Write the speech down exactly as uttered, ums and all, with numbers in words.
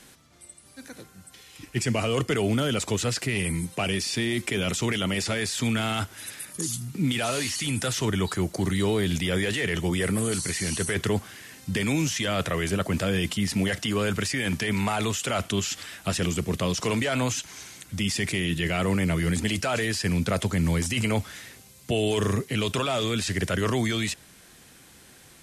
Ex embajador, pero una de las cosas que parece quedar sobre la mesa es una mirada distinta sobre lo que ocurrió el día de ayer. El gobierno del presidente Petro denuncia a través de la cuenta de X muy activa del presidente malos tratos hacia los deportados colombianos. Dice que llegaron en aviones militares, en un trato que no es digno. Por el otro lado, el secretario Rubio dice